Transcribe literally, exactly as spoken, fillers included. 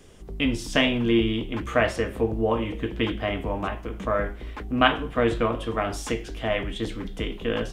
insanely impressive for what you could be paying for a MacBook Pro. The MacBook Pros go up to around six K, which is ridiculous.